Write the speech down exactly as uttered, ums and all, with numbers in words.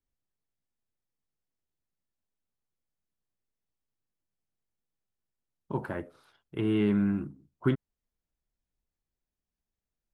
Ok. Ehm, quindi